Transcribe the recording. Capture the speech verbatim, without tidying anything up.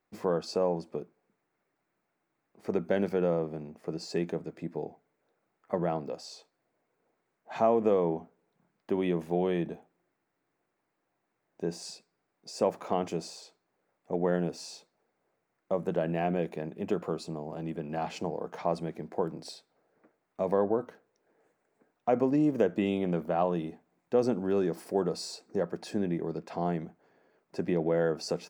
for ourselves, but for the benefit of and for the sake of the people around us. How, though, do we avoid this self-conscious awareness of the dynamic and interpersonal and even national or cosmic importance of our work? I believe that being in the valley doesn't really afford us the opportunity or the time to be aware of such